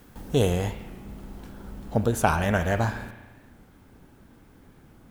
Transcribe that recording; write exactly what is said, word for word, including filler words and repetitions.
เอ๋ผมปรึกษาอะไรหน่อยได้ปะ